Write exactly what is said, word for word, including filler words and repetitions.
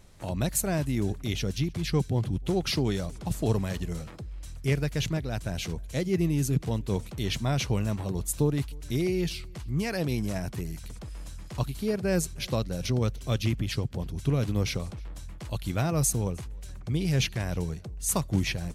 A Max Rádió és a gé pé show pont hu talkshow-ja a Forma egyről. Érdekes meglátások, egyéni nézőpontok és máshol nem hallott sztorik és nyereményjáték. Aki kérdez, Stadler Zsolt, a gé pé show pont hu tulajdonosa. Aki válaszol, Méhes Károly, szakújság.